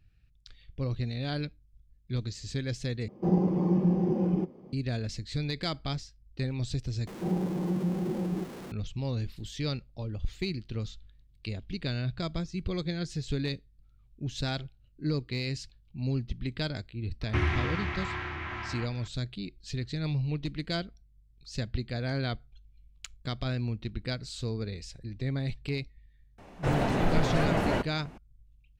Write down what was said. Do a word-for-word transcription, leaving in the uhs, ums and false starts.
Por lo general, lo que se suele hacer es ir a la sección de capas. Tenemos esta sección, los modos de fusión o los filtros que aplican a las capas, y por lo general se suele usar lo que es multiplicar. Aquí está en favoritos. Si vamos aquí, seleccionamos multiplicar, se aplicará la capa de multiplicar sobre esa. El tema es que multiplicar solo aplica